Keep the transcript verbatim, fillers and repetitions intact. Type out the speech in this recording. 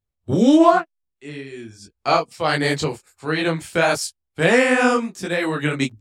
What is up, Financial Freedom Fest fam? Today we're going to be